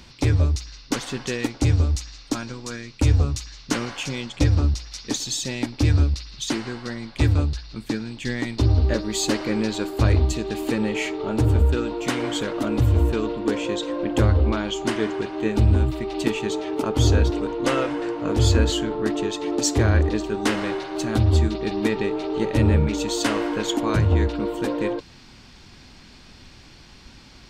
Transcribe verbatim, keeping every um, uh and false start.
give up, what's today, give up, find a way, give up, no change, give up, it's the same, give up, see the rain, give up, I'm feeling drained. Every second is a fight to the finish. Unfulfilled dreams are unfulfilled wishes, with dark minds rooted within the fictitious. Obsessed with love, obsessed with riches, the sky is the limit, time to admit it. Your enemy's yourself, that's why you're conflicted.